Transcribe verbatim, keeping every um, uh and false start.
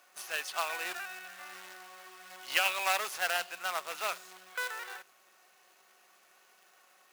çağlayıp yağları sərhəddindən atacaq.